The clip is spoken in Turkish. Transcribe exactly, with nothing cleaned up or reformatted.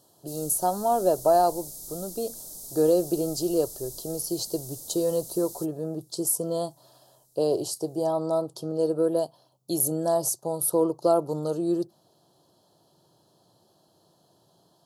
bir insan var ve bayağı bu, bunu bir görev bilinciyle yapıyor. Kimisi işte bütçe yönetiyor, kulübün bütçesini, e, işte bir yandan kimileri böyle izinler, sponsorluklar bunları yürüt.